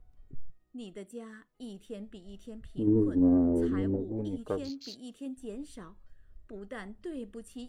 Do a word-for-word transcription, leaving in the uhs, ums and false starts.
你的家一天比一天贫困，财物一天比一天减少，不但对不起